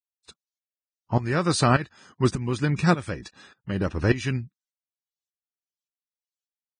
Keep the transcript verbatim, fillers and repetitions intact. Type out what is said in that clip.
On the other side was the Muslim Caliphate, made up of Asian,